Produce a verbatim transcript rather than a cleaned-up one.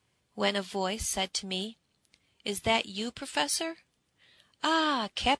when a voice said to me, "Is that you, Professor?" "Ah, Captain